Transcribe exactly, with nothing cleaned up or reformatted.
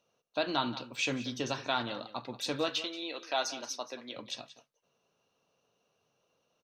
Fernand ovšem dítě zachránil a po převlečení odchází na svatební obřad.